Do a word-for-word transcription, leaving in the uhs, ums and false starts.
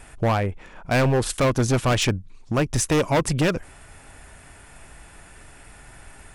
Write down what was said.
Why, I almost felt as if I should like to stay altogether.